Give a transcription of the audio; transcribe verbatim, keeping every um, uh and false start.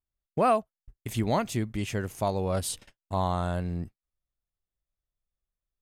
Well, if you want to, be sure to follow us on